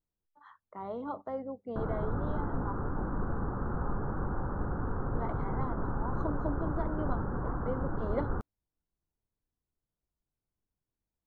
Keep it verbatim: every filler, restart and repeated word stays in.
Cái Hậu Tây Du Ký đấy nó lại thấy là nó không không hấp dẫn như bằng bản Tây Du Ký đâu.